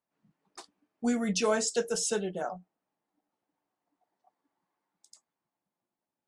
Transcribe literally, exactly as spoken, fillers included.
We rejoiced at the citadel.